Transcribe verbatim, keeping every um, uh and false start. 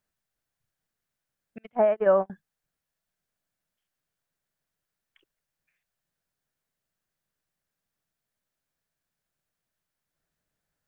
متهيألي اه.